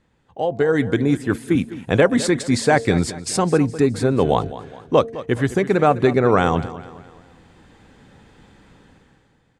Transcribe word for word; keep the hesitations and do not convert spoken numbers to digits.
all buried beneath your feet, and every sixty seconds, somebody digs into one. Look, if you're thinking about digging around,